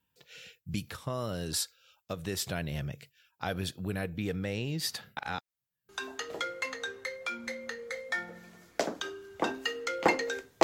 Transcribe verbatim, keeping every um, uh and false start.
because of this dynamic. I was, when I'd be amazed, I,